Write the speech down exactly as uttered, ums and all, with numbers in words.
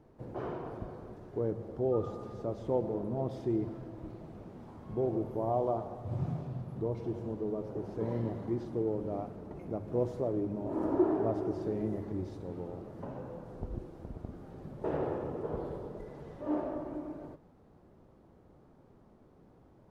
koje post sa sobom nosi. Bogu hvala, došli smo do vaskrsenja Hristovoga, da proslavimo vaskrsenje Hristovo.